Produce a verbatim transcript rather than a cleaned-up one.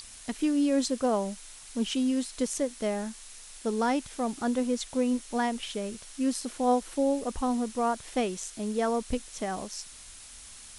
A few years ago, when she used to sit there, the light from under his green lampshade used to fall full upon her broad face and yellow pigtails.